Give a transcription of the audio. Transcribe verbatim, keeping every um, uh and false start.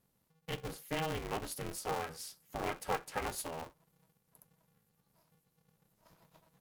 It was fairly modest in size for a titanosaur.